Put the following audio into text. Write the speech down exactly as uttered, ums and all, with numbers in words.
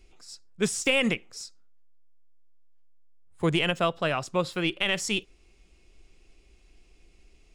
the standings for the N F L playoffs, both for the N F C